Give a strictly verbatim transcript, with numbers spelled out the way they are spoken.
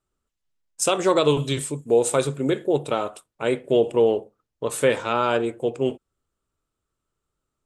Sabe, jogador de futebol faz o primeiro contrato, aí compra um- uma Ferrari, compra um